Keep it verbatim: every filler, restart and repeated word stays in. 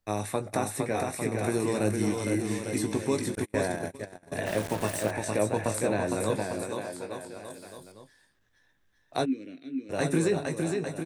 Ah, Ah, fantastica, che non fantastica, vedo che l'ora non vedo l'ora di, di, di di, di sottoporti sottoporti perché perché è un po' è un po' pazzesca, è un po' pazzesca, è un po' pazzerella, no? pazzerella, no? Allora, allora, Hai presente, hai allora, presente?